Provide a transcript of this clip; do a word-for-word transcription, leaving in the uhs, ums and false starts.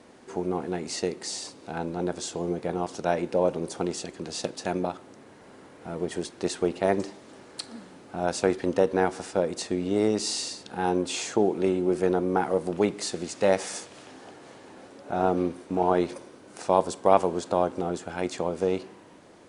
nineteen eighty-six, and I never saw him again after that. He died on the twenty-second of September, uh, which was this weekend. Uh, so he's been dead now for thirty-two years, and shortly within a matter of weeks of his death, um, my father's brother was diagnosed with H I V.